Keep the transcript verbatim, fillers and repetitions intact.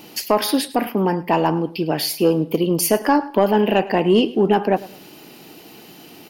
Esforços per fomentar la motivació intrínseca poden requerir una preparació.